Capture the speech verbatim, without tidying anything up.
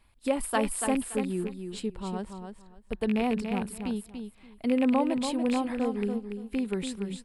Yes, I sent for you, she paused, but the man did not speak, and in a moment she went on hurriedly, feverishly.